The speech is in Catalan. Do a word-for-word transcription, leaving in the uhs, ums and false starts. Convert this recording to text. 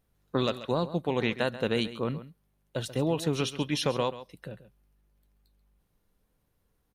L'actual popularitat de Bacon es deu als seus estudis sobre òptica.